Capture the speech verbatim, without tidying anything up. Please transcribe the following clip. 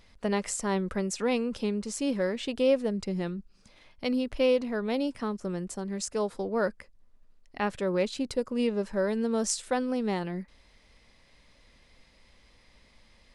The next time Prince Ring came to see her, she gave them to him, and he paid her many compliments on her skillful work, after which he took leave of her in the most friendly manner.